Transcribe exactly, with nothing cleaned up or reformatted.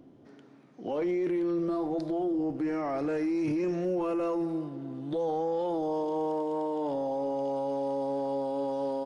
غير المغضوب عليهم ولا الضالين